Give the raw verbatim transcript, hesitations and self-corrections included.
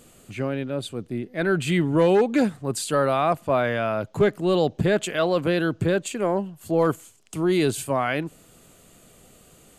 Joining us with the Energy Rogue. Let's start off by a quick little pitch, elevator pitch. You know, floor three is fine.